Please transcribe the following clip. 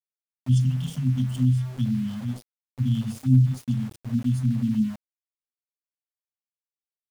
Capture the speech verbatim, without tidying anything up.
Los frutos son cápsulas pinnades, dehiscentes y laxantes en binomial.